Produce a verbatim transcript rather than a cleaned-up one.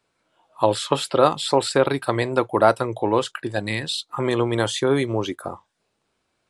El sostre sol ser ricament decorat en colors cridaners amb il·luminació i música.